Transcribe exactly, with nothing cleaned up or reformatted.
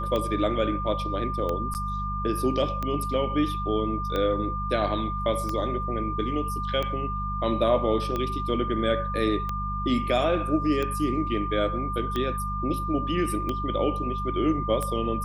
quasi den langweiligen Part schon mal hinter uns. Äh, so dachten wir uns, glaube ich. Und ähm, ja, haben quasi so angefangen, in Berlin uns zu treffen, haben da aber auch schon richtig dolle gemerkt, ey, egal wo wir jetzt hier hingehen werden, wenn wir jetzt nicht mobil sind, nicht mit Auto, nicht mit irgendwas, sondern uns